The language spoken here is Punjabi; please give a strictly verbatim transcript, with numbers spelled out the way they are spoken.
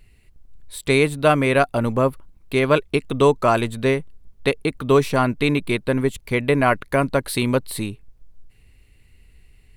ਸਟੇਜ ਦਾ ਮੇਰਾ ਅਨੁਭਵ ਕੇਵਲ ਇਕ-ਦੋ ਕਾਲਿਜ ਦੇ ਤੇ ਇਕ-ਦੋ ਸ਼ਾਂਤੀ ਨਿਕੇਤਨ ਵਿਚ ਖੇਡੇ ਨਾਟਕਾਂ ਤਕ ਸੀਮਤ ਸੀ.